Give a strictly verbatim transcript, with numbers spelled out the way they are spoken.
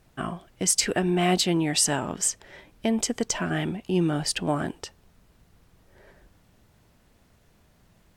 now is to imagine yourselves into the time you most want.